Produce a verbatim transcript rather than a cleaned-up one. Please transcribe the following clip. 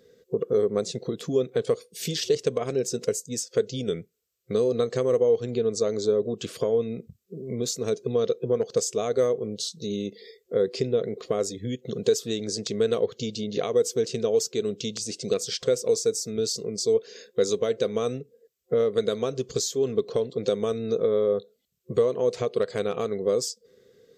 oder äh, manchen Kulturen einfach viel schlechter behandelt sind, als die es verdienen. Ne? Und dann kann man aber auch hingehen und sagen, so ja gut, die Frauen müssen halt immer immer noch das Lager und die äh, Kinder quasi hüten und deswegen sind die Männer auch die, die in die Arbeitswelt hinausgehen und die, die sich dem ganzen Stress aussetzen müssen und so. Weil sobald der Mann, äh, wenn der Mann Depressionen bekommt und der Mann äh, Burnout hat oder keine Ahnung was,